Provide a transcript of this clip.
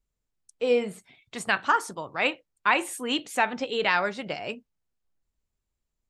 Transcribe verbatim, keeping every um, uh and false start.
is just not possible, right? I sleep seven to eight hours a day.